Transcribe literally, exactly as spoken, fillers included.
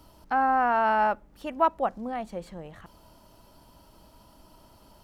เอ่อคิดว่าปวดเมื่อยเฉยๆค่ะ